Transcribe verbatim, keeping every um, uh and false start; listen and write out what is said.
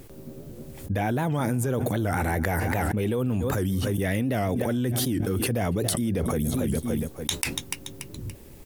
Da alama an zira kwallon a raga mai launin fari yayin da kwallo ke dauke da baki da fari.